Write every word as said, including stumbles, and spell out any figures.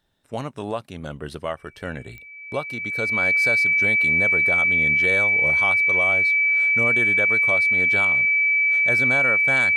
one of the lucky members of our fraternity. Lucky because my excessive drinking never got me in jail or hospitalized, nor did it ever cost me a job. As a matter of fact,